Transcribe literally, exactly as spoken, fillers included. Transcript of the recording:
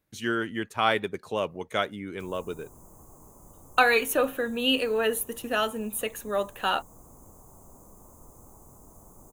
your your tie to the club? What got you in love with it? All right, so for me, it was the two thousand six World Cup.